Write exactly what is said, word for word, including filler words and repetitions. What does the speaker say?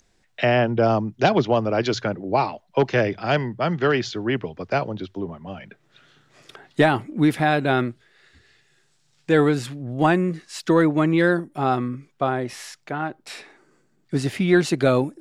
And um, that was one that I just kind of, wow, okay, I'm I'm very cerebral, but that one just blew my mind. Yeah, we've had, um, there was one story one year um, by Scott, it was a few years ago,